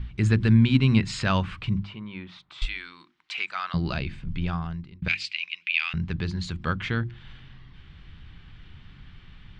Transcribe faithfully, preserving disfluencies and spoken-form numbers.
is that the meeting itself continues to take on a life beyond investing and beyond the business of Berkshire.